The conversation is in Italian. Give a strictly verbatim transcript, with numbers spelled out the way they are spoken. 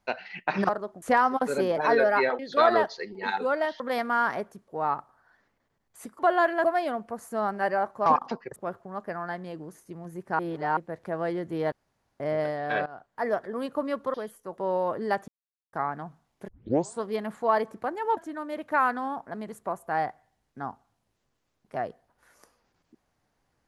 Siamo sì. Allora, il gol, il gol il problema è tipo qua. Siccome ballare la gomma io non posso andare alla qua no, qualcuno che non ha i miei gusti musicali, perché voglio dire eh, eh. allora l'unico mio problema è questo il latinoamericano, perché questo viene fuori tipo andiamo a latinoamericano, la mia risposta è no. Ok,